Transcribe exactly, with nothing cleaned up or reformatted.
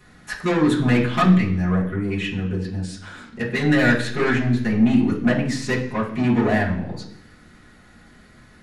Those who make hunting their recreation or business, if in their excursions they meet with many sick or feeble animals,